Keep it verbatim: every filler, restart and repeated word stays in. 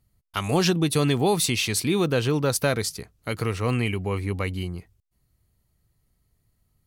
А может быть, он и вовсе счастливо дожил до старости, окруженный любовью богини.